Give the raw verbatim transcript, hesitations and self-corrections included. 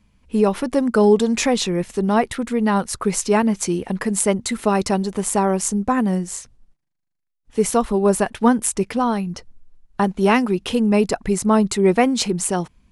He offered them gold and treasure if the knight would renounce Christianity and consent to fight under the Saracen banners. This offer was at once declined, and the angry king made up his mind to revenge himself.